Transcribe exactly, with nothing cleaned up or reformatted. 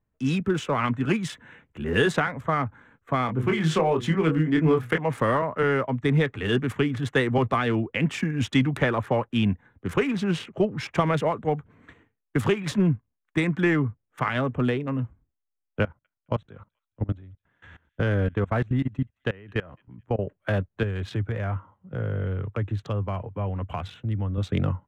Ebels og Amdi Ries glade sang fra, fra befrielsesåret Tivoli Revy nitten femogfyrre øh, om den her glade befrielsesdag, hvor der jo antydes det, du kalder for en befrielsesrus, Thomas Oldrup. Befrielsen, den blev fejret på lanerne. Ja, også der, må man sige. Øh, det var faktisk lige i de dage der, hvor at øh, C P R-registret øh, var, var under pres ni måneder senere.